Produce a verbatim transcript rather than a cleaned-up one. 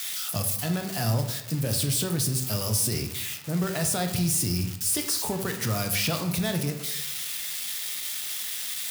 of M M L Investor Services, L L C. Member S I P C, six Corporate Drive, Shelton, Connecticut,